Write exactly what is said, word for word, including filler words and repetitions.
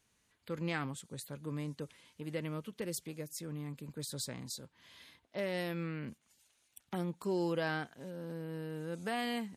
Torniamo su questo argomento e vi daremo tutte le spiegazioni anche in questo senso. Ehm, ancora, eh, bene,